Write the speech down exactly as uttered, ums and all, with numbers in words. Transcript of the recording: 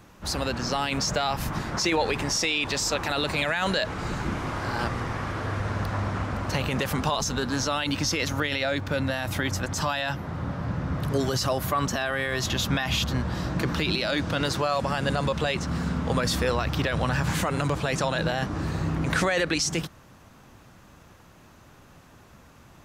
Some of the design stuff, see what we can see, just sort of kind of looking around it. Um, taking different parts of the design, you can see it's really open there through to the tyre. All this whole front area is just meshed and completely open as well behind the number plate. Almost feel like you don't want to have a front number plate on it there. Incredibly sticky.